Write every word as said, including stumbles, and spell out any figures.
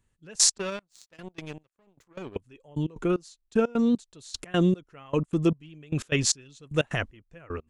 Lester, standing in the front row of the onlookers, turned to scan the crowd for the beaming faces of the happy parents.